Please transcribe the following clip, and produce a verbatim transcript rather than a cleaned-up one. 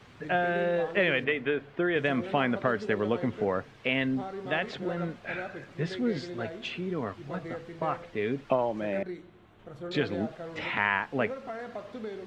Uh, anyway, they, the three of them find the parts they were looking for, and that's when this was like Cheeto or what the fuck, dude? Oh man, just ta like